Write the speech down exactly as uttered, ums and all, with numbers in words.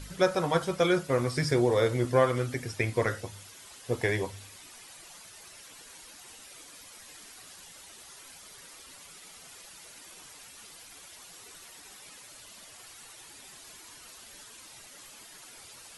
Plátano macho tal vez, pero no estoy seguro. Es muy probablemente que esté incorrecto lo que digo.